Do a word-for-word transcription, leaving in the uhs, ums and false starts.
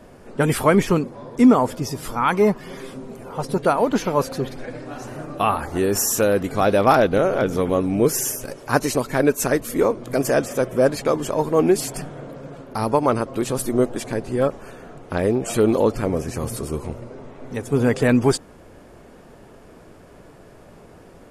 Ja, und ich freue mich schon immer auf diese Frage. Hast du da Auto schon rausgesucht? Ah, hier ist äh, die Qual der Wahl, ne? Also man muss, hatte ich noch keine Zeit für. Ganz ehrlich gesagt, werde ich glaube ich auch noch nicht. Aber man hat durchaus die Möglichkeit hier, einen schönen Oldtimer sich auszusuchen. Jetzt muss ich erklären, wo es